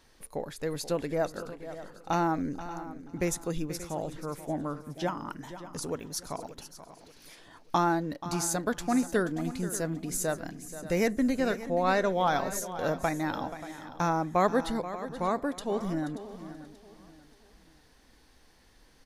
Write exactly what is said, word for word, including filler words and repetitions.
Of course, they were still together. Um, basically, he was called her former John, is what he was called. On December twenty-third, nineteen seventy-seven, they had been together quite a while uh, by now. Uh, Barbara, to- Barbara told him